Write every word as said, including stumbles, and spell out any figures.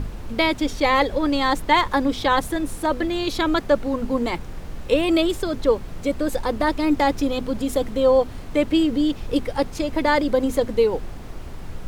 च शैल होने आस्तै अनुशासन सभनें शा म्हत्तवपूर्ण गुण ऐ। एह् नेईं सोचो जे तुस अद्धा घैंटा चिरें पुज्जी सकदे ओ ते फ्ही बी इक अच्छे खढारी बनी सकदे ओ।